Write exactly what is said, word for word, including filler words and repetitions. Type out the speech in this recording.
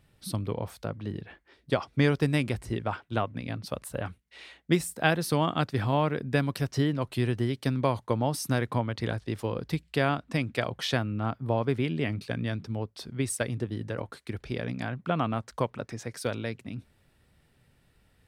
som då ofta blir ja, mer åt den negativa laddningen så att säga. Visst är det så att vi har demokratin och juridiken bakom oss när det kommer till att vi får tycka, tänka och känna vad vi vill egentligen gentemot vissa individer och grupperingar, bland annat kopplat till sexuell läggning.